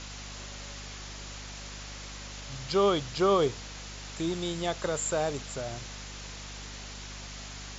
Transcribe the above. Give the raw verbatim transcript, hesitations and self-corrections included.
джой джой ты меня красавица